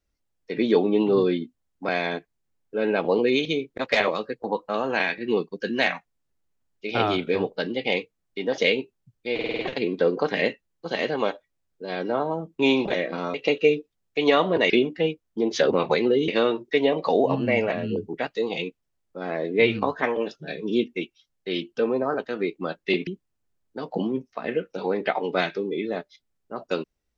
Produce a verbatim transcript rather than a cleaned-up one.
Thì ví dụ như người mà lên làm quản lý cấp cao ở cái khu vực đó là cái người của tỉnh nào, chẳng hạn gì À, về một tỉnh chẳng hạn, thì nó sẽ cái hiện tượng có thể có thể thôi mà, là nó nghiêng về ờ, cái cái cái cái nhóm cái này phiếm cái nhân sự mà quản lý hơn, cái nhóm cũ ừ, ông đang là người ừ, phụ trách chẳng hạn, và gây ừ, khó khăn là như thì thì tôi mới nói là cái việc mà tìm nó cũng phải rất là quan trọng, và tôi nghĩ là nó cần